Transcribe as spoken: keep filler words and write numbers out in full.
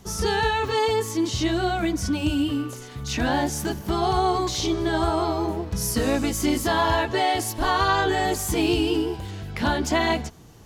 Service insurance needs, trust the folks you know. Service is our best policy. Contact